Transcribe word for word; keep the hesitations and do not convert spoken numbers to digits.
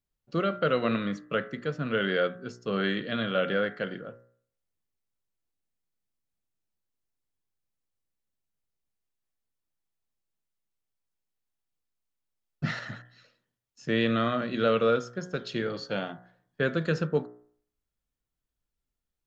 Pero bueno, mis prácticas en realidad estoy en el área de calidad. Sí, no, y la verdad es que está chido, o sea, fíjate que hace poco